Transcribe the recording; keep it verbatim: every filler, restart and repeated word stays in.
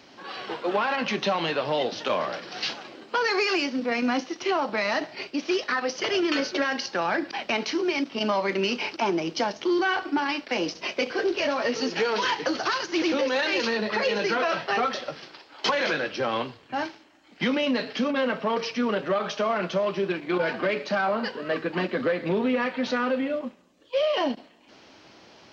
Why don't you tell me the whole story? Well, there really isn't very much to tell, Brad. You see, I was sitting in this drugstore, and two men came over to me, and they just loved my face. They couldn't get over... This is Joan. Honestly, two men in, in, in, in a drug... drugstore? Wait a minute, Joan. Huh? You mean that two men approached you in a drugstore and told you that you had great talent and they could make a great movie actress out of you? Yeah.